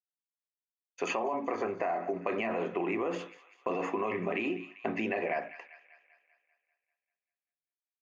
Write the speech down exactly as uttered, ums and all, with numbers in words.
Se solen presentar acompanyades d'olives o de fonoll marí envinagrat.